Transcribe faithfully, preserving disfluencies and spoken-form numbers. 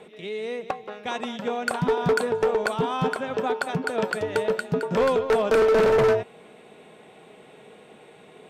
के करियो ना विश्वास वक्त पे धोखो